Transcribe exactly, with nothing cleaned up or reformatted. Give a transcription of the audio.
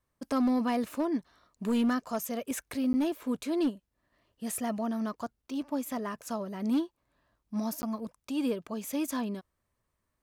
त mobile phone भुइँमा खसेर स्क्रिन नै फुट्यो नि। यसलाई बनाउन कति पैसा लाग्छ होला नि? मसँग उति धेर पैसै छैन।